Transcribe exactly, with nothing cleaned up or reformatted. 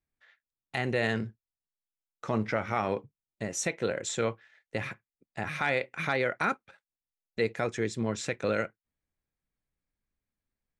and then contra how uh, secular. So the uh, high, higher up, the culture is more secular,